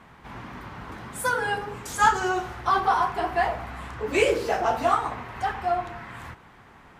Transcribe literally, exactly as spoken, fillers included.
Salut. Salut. On va à café? Oui, ça va bien. D'accord.